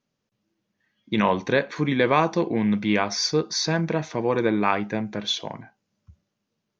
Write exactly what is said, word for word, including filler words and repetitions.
Inoltre fu rilevato un bias sempre a favore dell'item persone.